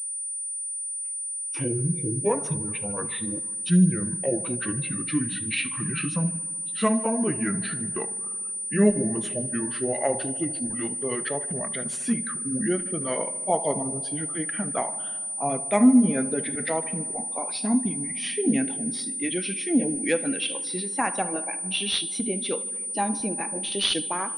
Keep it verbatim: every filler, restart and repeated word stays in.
从宏观层面上来说，今年澳洲整体的就业形势肯定是相相当的严峻的。因为我们从比如说澳洲最主流的招聘网站 Seek 五月份的报告当中，其实可以看到，啊、当年的这个招聘广告相比于去年同期，也就是去年五月份的时候，其实下降了百分之十七点九，将近百分之十八。